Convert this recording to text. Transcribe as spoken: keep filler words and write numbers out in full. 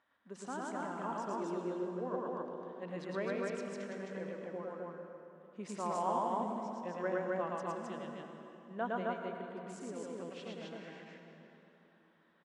The sun god also illumined the world, and his rays penetrated every corner. He saw all things and read thoughts within him. Nothing could conceal from Shamash.